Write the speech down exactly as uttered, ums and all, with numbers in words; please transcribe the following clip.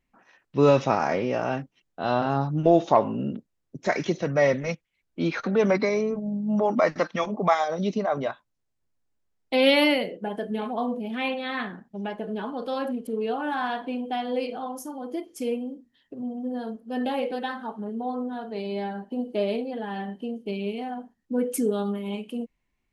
vừa phải ờ, ờ, mô phỏng chạy trên phần mềm ấy, thì không biết mấy cái môn bài tập nhóm của bà nó như thế nào nhỉ? Ê, bài tập nhóm của ông thấy hay nha. Còn bài tập nhóm của tôi thì chủ yếu là tìm tài liệu xong rồi thuyết trình. Ừm, Gần đây tôi đang học mấy môn về ờ, kinh tế như là kinh tế ờ, môi trường này, kinh